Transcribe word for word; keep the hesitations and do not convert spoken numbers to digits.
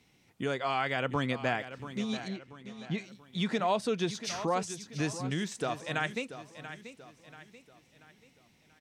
You're like, oh, I got to bring it back. You, you can also just trust this new stuff. And I think, and I think, and I think,